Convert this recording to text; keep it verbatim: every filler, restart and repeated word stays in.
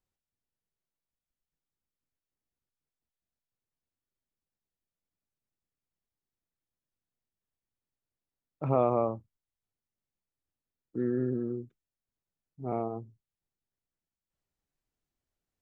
हाँ हाँ। हम्म। हाँ